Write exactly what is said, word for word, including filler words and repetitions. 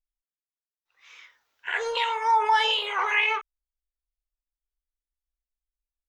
안녕.